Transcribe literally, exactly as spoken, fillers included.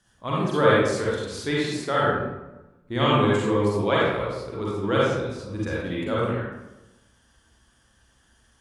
On his right stretched a spacious garden, beyond which rose the White House that was the residence of the deputy governor.